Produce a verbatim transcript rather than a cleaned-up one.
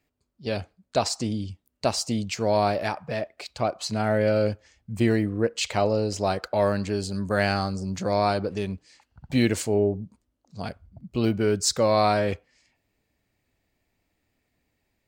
yeah, dusty, dusty, dry outback type scenario, very rich colors like oranges and browns and dry, but then beautiful like bluebird sky.